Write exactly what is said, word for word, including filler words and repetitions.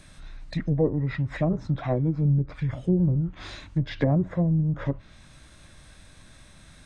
Die oberirdischen Pflanzenteile sind mit Trichomen mit sternförmigen Köpfen